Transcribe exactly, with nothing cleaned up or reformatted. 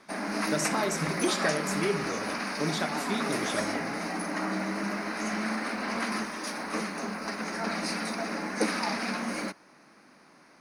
Das heißt, wenn ich da jetzt leben würde und ich habe Krieg um mich herum,